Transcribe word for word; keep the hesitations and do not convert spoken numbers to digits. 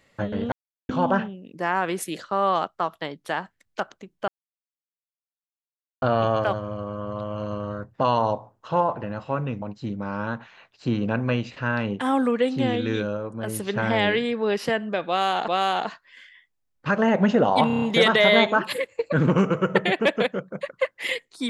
ไปอืข้อมป่ะจ้ามีสี่ข้อตอบไหนจ๊ะตอกติ๊กตอกเอ่ติ๊กตอกอตอบข้อเดี๋ยวนะข้อหนึ่งบอลขี่ม้าขี่นั้นไม่ใช่อ้าวรู้ได้ไงขี่เรือไม่อาจจะเป็นใช่แฮร์รี่เวอร์ชันแบบว่าว่าภาคแรกไม่ใช่เหรออินใช่ป่ะเดียแดง ภาคแรกป่ะ ขี่